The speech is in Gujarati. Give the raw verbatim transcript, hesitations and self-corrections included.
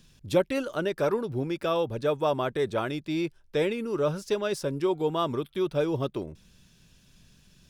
જટિલ અને કરુણ ભૂમિકાઓ ભજવવા માટે જાણીતી, તેણીનું રહસ્યમય સંજોગોમાં મૃત્યુ થયું હતું.